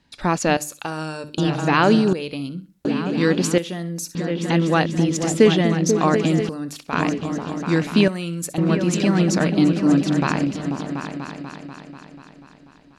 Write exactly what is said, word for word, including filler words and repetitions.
process of evaluating your decisions and what these decisions are influenced by, your feelings and what these feelings are influenced by.